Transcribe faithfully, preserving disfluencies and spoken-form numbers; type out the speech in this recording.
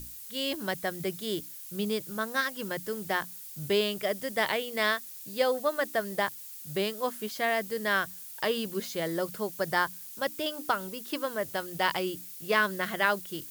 ꯒꯤ ꯃꯇꯝꯗꯒꯤ ꯃꯤꯅꯤꯠ ꯃꯉꯥꯒꯤ ꯃꯇꯨꯡꯗ ꯕꯦꯡꯛ ꯑꯗꯨꯗ ꯑꯩꯅ ꯌꯧꯕ ꯃꯇꯝꯗ ꯕꯦꯡꯛ ꯑꯣꯐꯤꯁꯔ ꯑꯗꯨꯅ ꯑꯩꯕꯨ ꯁꯦꯜ ꯂꯧꯊꯣꯛꯄꯗ ꯃꯇꯦꯡ ꯄꯥꯡꯕꯤꯈꯤꯕ ꯃꯇꯝꯗ ꯑꯩ ꯌꯥꯝꯅ ꯍꯔꯥꯎꯈꯤ ꯫